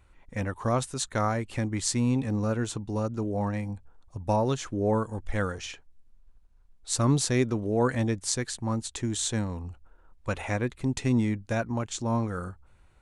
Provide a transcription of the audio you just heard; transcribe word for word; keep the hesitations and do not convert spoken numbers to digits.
and across the sky can be seen in letters of blood the warning, "Abolish war or perish." Some say the war ended six months too soon, but had it continued that much longer,